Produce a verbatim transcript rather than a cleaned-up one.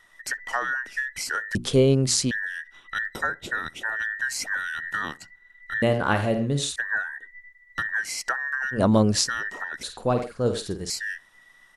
decaying sea. Then I had missed amongst quite close to the sea.